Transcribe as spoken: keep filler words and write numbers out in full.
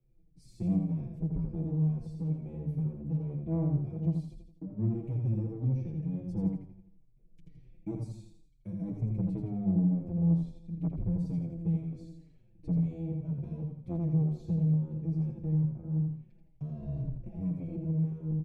seeing that for probably the last like man film that I do, I just really get that evolution, and it's like, it's, I think, continually one of the most depressing things to me about digital cinema is that there are uh, heavy amount